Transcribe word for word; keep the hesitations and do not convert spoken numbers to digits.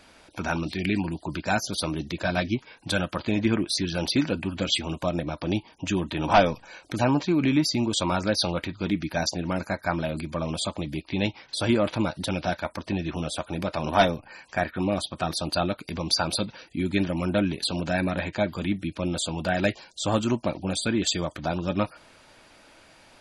प्रधानमन्त्रीले मुलुकको विकास र समृद्धिका लागि जनप्रतिनिधिहरू सृजनशील र दूरदर्शी हुनुपर्नेमा पनि जोड़ दिनुभयो। प्रधानमन्त्री ओलीले सिंगो समाजलाई संगठित गरी विकास निर्माणका कामलाई अघि बढ़ाउन सक्ने व्यक्ति नै सही अर्थमा जनताका प्रतिनिधि हुन सक्ने बताउनुभयो। कार्यक्रममा अस्पताल संचालक एवं सांसद योगेन्द्र मण्डलले समुदायमा रहेका गरीब विपन्न समुदायलाई सहज रूपमा गुणस्तरीय सेवा प्रदान गर्न